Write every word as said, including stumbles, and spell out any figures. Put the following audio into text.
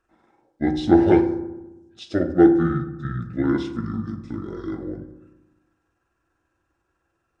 let's uh, let's talk about the, the last video game thing I had on.